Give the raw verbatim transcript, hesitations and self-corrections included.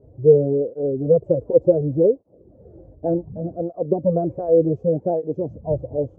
de, uh, de website Voortzij Zee. En, en, en op dat moment ga je dus, uh, ga je dus als, als, als